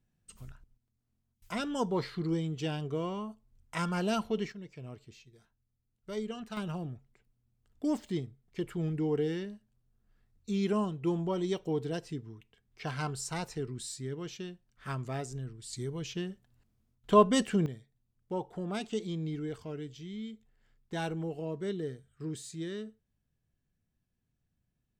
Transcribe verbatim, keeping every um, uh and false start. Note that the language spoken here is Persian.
کنن. اما با شروع این جنگا عملا خودشونو کنار کشیدن و ایران تنها موند. گفتیم که تو اون دوره ایران دنبال یه قدرتی بود که هم سطح روسیه باشه، هم وزن روسیه باشه، تا بتونه با کمک این نیروی خارجی در مقابل روسیه